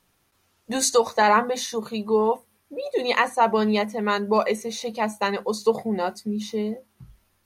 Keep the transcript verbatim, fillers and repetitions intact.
دوست دخترم به شوخی گفت: میدونی عصبانیت من باعث شکستن استخونات میشه؟